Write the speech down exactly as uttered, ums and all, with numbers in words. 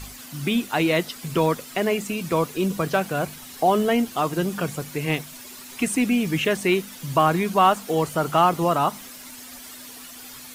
B I H dot N I C dot in पर जाकर online आवेदन कर सकते हैं। किसी भी विषय से बारहवीं पास और सरकार द्वारा